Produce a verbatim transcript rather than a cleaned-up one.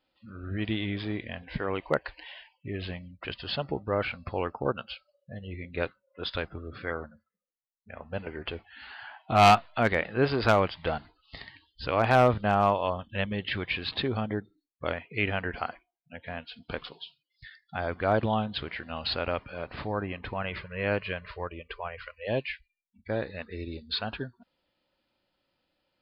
really easy and fairly quick using just a simple brush and polar coordinates, and you can get this type of affair in you know, a minute or two. Uh, okay, this is how it's done. So I have now an image which is two hundred by eight hundred high, okay, and some pixels. I have guidelines which are now set up at forty and twenty from the edge and forty and twenty from the edge, okay, and eighty in the center.